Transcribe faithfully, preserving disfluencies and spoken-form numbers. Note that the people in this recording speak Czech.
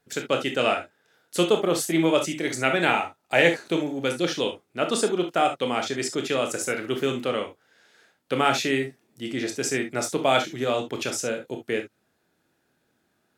předplatitelé. Co to pro streamovací trh znamená a jak k tomu vůbec došlo? Na to se budu ptát Tomáše Vyskočila ze serveru Filmtoro. Tomáši, díky, že jste si na stopáž udělal po čase opět.